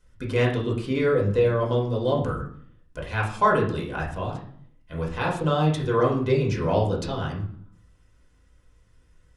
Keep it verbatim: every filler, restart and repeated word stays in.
began to look here and there among the lumber, but half-heartedly, I thought, and with half an eye to their own danger all the time.